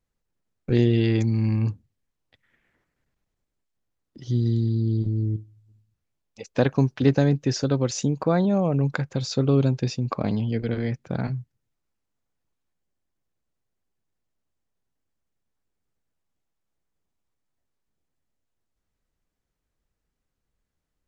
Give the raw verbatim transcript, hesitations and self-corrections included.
Em, y estar completamente solo por cinco años o nunca estar solo durante cinco años. Yo creo que está...